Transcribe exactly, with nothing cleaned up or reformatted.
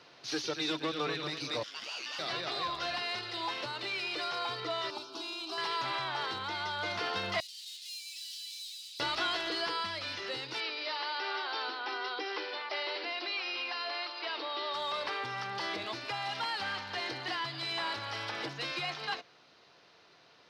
Este sonido Cóndor en México.